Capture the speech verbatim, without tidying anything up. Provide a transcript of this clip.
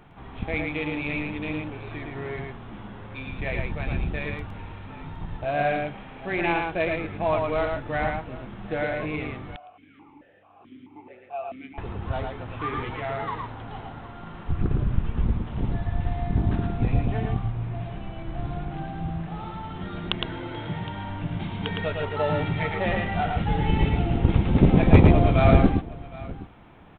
Changing the engine in for Subaru E J twenty-two. Uh, three and a half days of hard work, grass and dirty and to the place of the garage. The engine. Such a bold head, absolutely. I think it's about